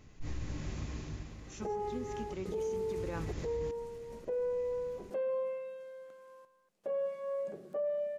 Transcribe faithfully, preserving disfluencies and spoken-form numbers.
Шуфутинский, третье сентября.